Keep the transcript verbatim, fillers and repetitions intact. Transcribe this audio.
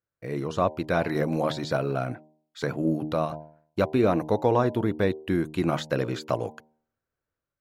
Ei osaa pitää riemua sisällään. Se huutaa, ja pian koko laituri peittyy kinastelevista lok.